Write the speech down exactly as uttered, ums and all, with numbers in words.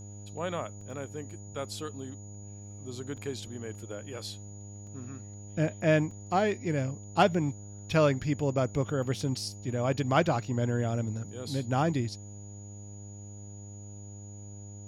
So why not? And I think that's certainly, there's a good case to be made for that. Yes. Mm-hmm. And, and I, you know, I've been telling people about Booker ever since, you know, I did my documentary on him in the yes. mid nineties.